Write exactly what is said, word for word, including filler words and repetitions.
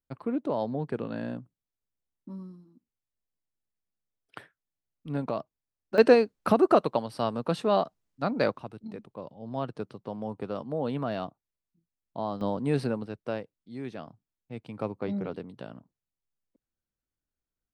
来るとは思うけどね。うん。なんか、大体株価とかもさ、昔は、なんだよ株っうん。てとか思われてたと思うけど、もう今や、あの、ニュースでも絶対言うじゃん。平均株価いくらうん。でみたいな。